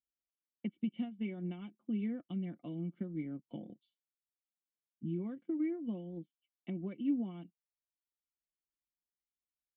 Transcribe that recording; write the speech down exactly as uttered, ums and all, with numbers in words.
It's because they are not clear on their own career goals. Your career goals and what you want